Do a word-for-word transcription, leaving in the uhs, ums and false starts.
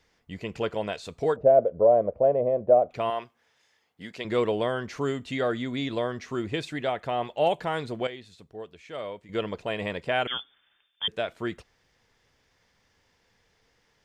You can click on that support tab at brian mcclanahan dot com. You can go to Learn True, T R U E, learn true history dot com. All kinds of ways to support the show. If you go to McClanahan Academy, get that free.